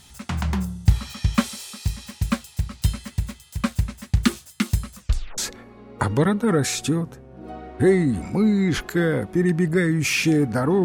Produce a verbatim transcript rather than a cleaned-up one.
А борода растет. Эй, мышка, перебегающая дорогу,